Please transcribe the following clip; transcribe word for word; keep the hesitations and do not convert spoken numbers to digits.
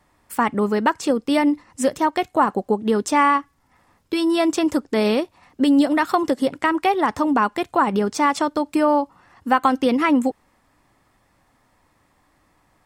phạt đối với Bắc Triều Tiên dựa theo kết quả của cuộc điều tra. Tuy nhiên, trên thực tế, Bình Nhưỡng đã không thực hiện cam kết là thông báo kết quả điều tra cho Tokyo và còn tiến hành vụ